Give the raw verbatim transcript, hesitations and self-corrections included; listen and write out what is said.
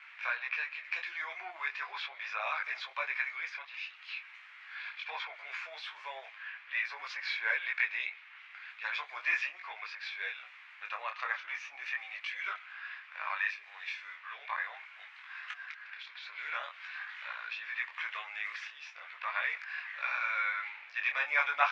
Enfin, les catégories homo ou hétéro sont bizarres et ne sont pas des catégories scientifiques. Je pense qu'on confond souvent les homosexuels, les P D, il y a des gens qu'on désigne comme homosexuels, notamment à travers tous les signes de féminitude. Alors les, bon, les cheveux blonds par exemple, bon, ce deux là, euh, j'ai vu des boucles dans le nez aussi, c'est un peu pareil. Euh, il y a des manières de marquer